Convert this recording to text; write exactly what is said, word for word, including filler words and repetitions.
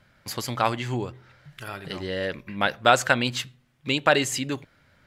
se fosse um carro de rua. Ah, legal. Ele é basicamente bem parecido